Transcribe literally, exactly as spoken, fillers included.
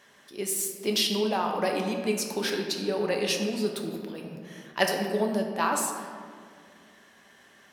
ist den Schnuller oder ihr Lieblingskuscheltier oder ihr Schmusetuch bringen. Also im Grunde das,